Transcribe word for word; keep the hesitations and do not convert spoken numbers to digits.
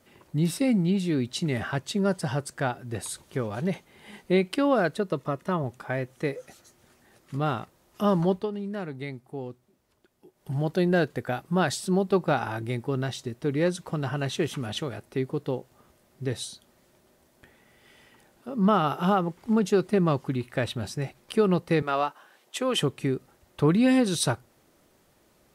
にせんにじゅういちねんはちがつはつかです。今日はね、えー、今日はちょっとパターンを変えて、まあ、あ元になる原稿、元になるっていうか、まあ質問とか原稿なしで、とりあえずこんな話をしましょうやっていうことです。まあ、あもう一度テーマを繰り返しますね。今日のテーマは、長所きゅう、とりあえずさ